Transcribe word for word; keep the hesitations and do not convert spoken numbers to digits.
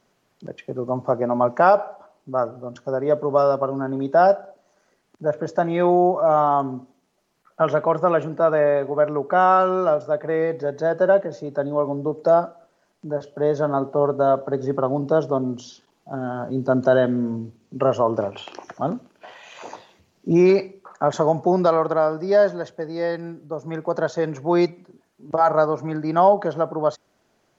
Veig que tothom fa que no amb el cap. Val, doncs quedaria aprovada per unanimitat. Després teniu eh, els acords de la Junta de Govern Local, els decrets, etcètera, que si teniu algun dubte, després en el torn de pregs i preguntes doncs, eh, intentarem resoldre'ls. Val? I el segon punt de l'ordre del dia és l'expedient dos mil quatre-cents vuit barra dos mil dinou, que és l'aprovació